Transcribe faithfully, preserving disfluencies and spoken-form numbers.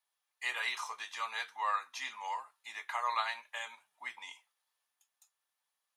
Era hijo de John Edward Gilmore y de Caroline M. Whitney.